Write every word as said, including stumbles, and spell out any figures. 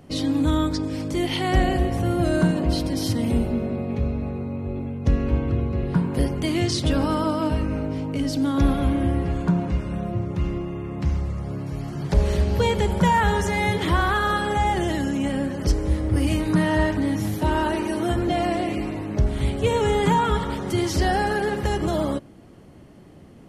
longs to have the words to sing, but this joy is mine. With a thousand hallelujahs, we magnify your name. You alone deserve the glory.